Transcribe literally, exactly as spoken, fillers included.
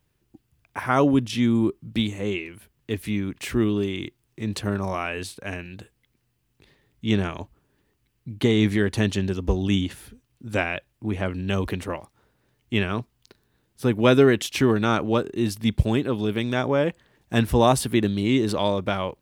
how would you behave if you truly internalized and, you know, gave your attention to the belief that we have no control? You know, it's like, whether it's true or not, what is the point of living that way? And philosophy to me is all about